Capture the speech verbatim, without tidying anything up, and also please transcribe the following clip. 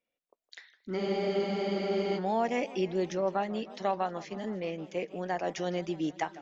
Nell'amore i due giovani trovano finalmente una ragione di vita.